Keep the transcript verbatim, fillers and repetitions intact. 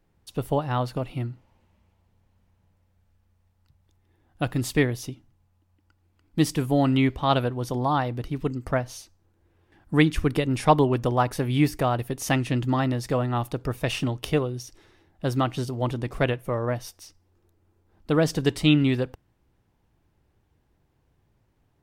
before ours got him. A conspiracy. Mister Vaughn knew part of it was a lie, but he wouldn't press. Reach would get in trouble with the likes of Youth Guard if it sanctioned minors going after professional killers, as much as it wanted the credit for arrests. The rest of the team knew that